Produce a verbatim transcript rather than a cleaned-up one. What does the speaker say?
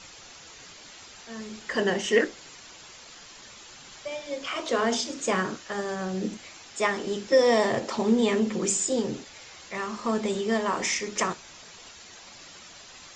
嗯，可能是，但是它主要是讲，嗯，讲一个童年不幸，然后的一个老师长